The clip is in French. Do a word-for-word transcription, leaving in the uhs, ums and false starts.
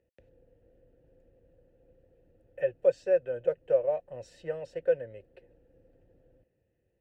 Elle possède un doctorat en sciences économiques.